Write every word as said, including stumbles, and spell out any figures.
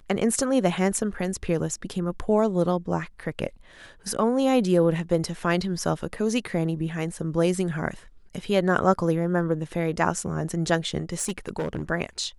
and instantly the handsome Prince Peerless became a poor little black cricket, whose only idea would have been to find himself a cozy cranny behind some blazing hearth, if he had not luckily remembered the Fairy Doucelines' injunction to seek the golden branch.